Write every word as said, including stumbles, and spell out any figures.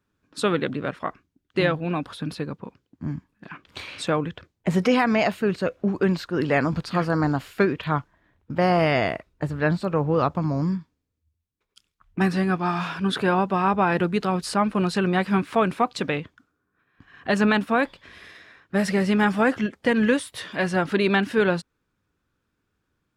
så vil jeg blive valgt fra. Det er jeg hundrede procent sikker på. Mm. Ja, sørgeligt. Altså det her med at føle sig uønsket i landet, på trods af, at man er født her. Hvad, altså, hvordan står du overhovedet op om morgenen? Man tænker bare, nu skal jeg op og arbejde og bidrage til samfundet, selvom jeg kan få en fuck tilbage. Altså man får ikke, hvad skal jeg sige, man får ikke den lyst, altså fordi man føler